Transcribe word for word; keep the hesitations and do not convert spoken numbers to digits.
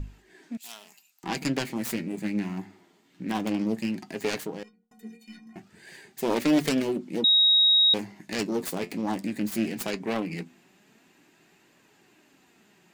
Uh, I can definitely see it moving uh, now that I'm looking at the actual egg through the camera. So if anything, you'll, you'll see what the egg looks like and what you can see inside growing it.